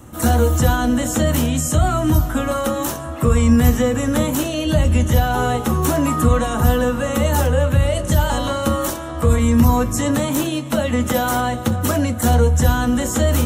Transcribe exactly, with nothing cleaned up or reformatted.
थारो चांद सरी सो मुखड़ो कोई नजर नहीं लग जाए, मनी थोड़ा हलवे हलवे चालो कोई मोच नहीं पड़ जाए, मनी थारो चांद सरी